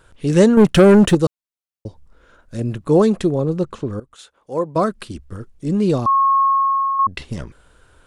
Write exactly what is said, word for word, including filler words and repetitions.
He then returned to the hall, and going to one of the clerks or barkeeper in the office, him.